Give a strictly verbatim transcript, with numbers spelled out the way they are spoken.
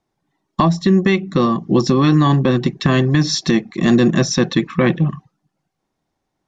Austin Baker was a well-known Benedictine mystic and an ascetic writer.